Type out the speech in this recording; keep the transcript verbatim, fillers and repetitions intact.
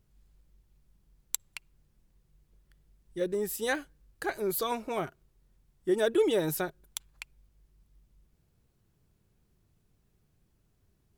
Yɛde nsia ka nson ho a, yenya dumiɛnsa.